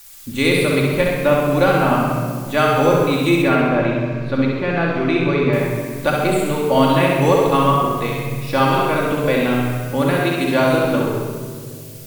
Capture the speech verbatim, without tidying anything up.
ਜੇ ਸਮੀਖਿਅਕ ਦਾ ਪੂਰਾ ਨਾਮ ਜਾਂ ਹੋਰ ਨਿੱਜੀ ਜਾਣਕਾਰੀ ਸਮੀਖਿਆ ਨਾਲ ਜੁੜੀ ਹੋਈ ਹੈ, ਤਾਂ ਇਸ ਨੂੰ ਔਨਲਾਈਨ ਹੋਰ ਥਾਵਾਂ ਉੱਤੇ ਸ਼ਾਮਲ ਕਰਨ ਤੋਂ ਪਹਿਲਾਂ ਉਹਨਾਂ ਦੀ ਇਜਾਜ਼ਤ ਲਓ।